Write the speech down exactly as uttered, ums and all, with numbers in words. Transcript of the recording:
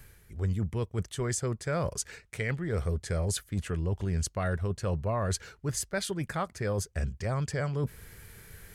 when you book with Choice Hotels. Cambria Hotels feature locally inspired hotel bars with specialty cocktails and downtown locations.